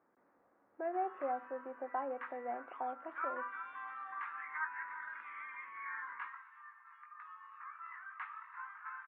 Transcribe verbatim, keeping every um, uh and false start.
Mermaid tails will be provided for rent or purchase.